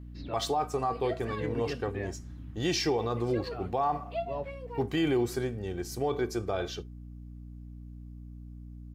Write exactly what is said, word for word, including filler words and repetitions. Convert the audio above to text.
Пошла цена токена немножко вниз. Еще на двушку. Бам. Купили, усреднились. Смотрите дальше.